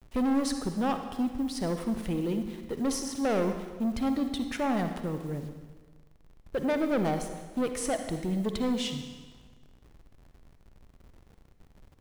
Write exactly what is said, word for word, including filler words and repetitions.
Phineas could not keep himself from feeling that Missus Lowe intended to triumph over him, but nevertheless he accepted the invitation.